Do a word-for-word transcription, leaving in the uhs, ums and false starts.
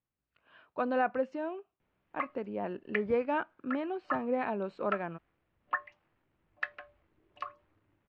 Cuando la presión arterial le llega menos sangre a los órganos,